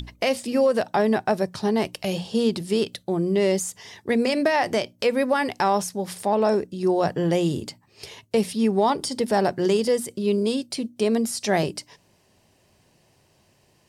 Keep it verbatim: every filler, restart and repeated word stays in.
If you're the owner of a clinic, a head vet or nurse, remember that everyone else will follow your lead. If you want to develop leaders, you need to demonstrate